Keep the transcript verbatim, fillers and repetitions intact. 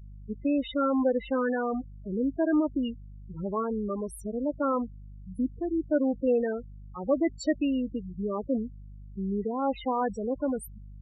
एतेषां वर्षाणाम् अनन्तरमपि भवान् मम सरलतां विपरीतरूपेण अवगच्छति इति ज्ञातुं निराशाजनकमस्ति।